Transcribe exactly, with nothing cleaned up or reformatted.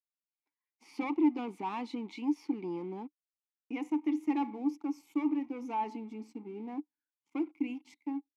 Sobredosagem de insulina. E essa terceira busca, sobredosagem de insulina, foi crítica